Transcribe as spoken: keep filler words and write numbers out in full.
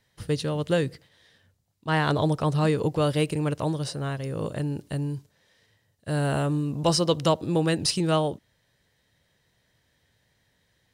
Of weet je wel, wat leuk. Maar ja, aan de andere kant hou je ook wel rekening met het andere scenario. En, en um, was dat op dat moment misschien wel...